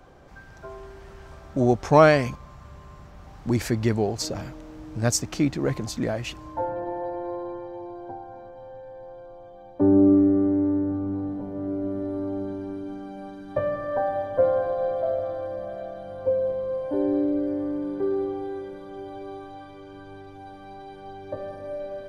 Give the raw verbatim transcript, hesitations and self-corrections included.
When we're praying, we forgive also. And that's the key to reconciliation.